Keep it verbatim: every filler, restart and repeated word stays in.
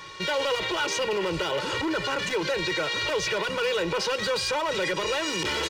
Del de la plaça Monumental, una party autèntica. Els que van venir l'any passat ja saben de què parlem.